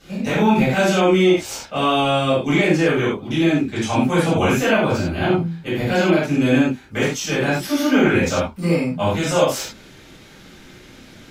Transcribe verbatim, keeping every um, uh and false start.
대부분 백화점이 어 우리가 이제 우리는 그 점포에서 월세라고 하잖아요. 음. 백화점 같은 데는 매출에 대한 수수료를 내죠. 네. 어 그래서